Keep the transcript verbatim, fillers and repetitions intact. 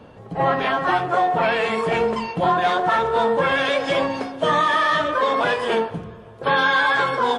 我们要反攻回去，我们要反攻回去，反攻回去，反攻。